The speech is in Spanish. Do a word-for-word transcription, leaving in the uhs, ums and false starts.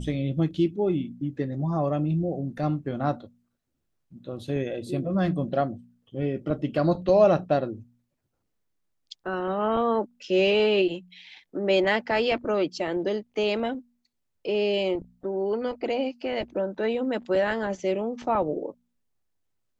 en el mismo equipo y, y tenemos ahora mismo un campeonato. Entonces, eh, siempre nos encontramos. Eh, practicamos todas las tardes. Ah, ok. Ven acá y aprovechando el tema, eh, ¿tú no crees que de pronto ellos me puedan hacer un favor?